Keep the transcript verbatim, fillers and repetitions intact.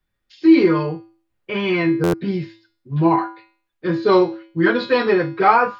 seal and the beast mark. And so we understand that if God